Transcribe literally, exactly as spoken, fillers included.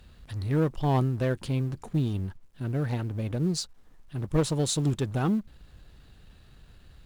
And hereupon there came the queen and her handmaidens, and Perceval saluted them.